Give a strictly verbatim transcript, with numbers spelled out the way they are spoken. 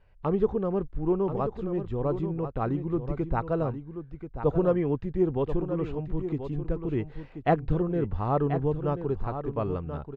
আমি যখন আমার পুরনো বাথরুমের জরাজীর্ণ টালিগুলোর দিকে তাকালাম, তখন আমি অতীতের বছরগুলো সম্পর্কে চিন্তা করে এক ধরনের ভার অনুভব না করে থাকতে পারলাম না।